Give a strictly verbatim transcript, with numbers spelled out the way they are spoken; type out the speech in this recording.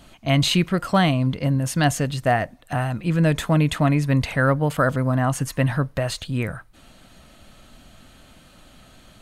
And she proclaimed in this message that um, even though twenty twenty has been terrible for everyone else, it's been her best year.